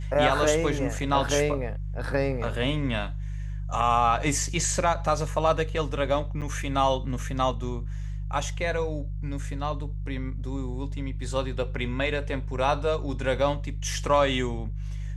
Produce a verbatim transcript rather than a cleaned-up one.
É e elas rainha, depois no final... A rainha, a rainha. A rainha. Ah, isso, isso será... Estás a falar daquele dragão que no final, no final do... Acho que era o, no final do, prim, do último episódio da primeira temporada, o dragão tipo destrói o...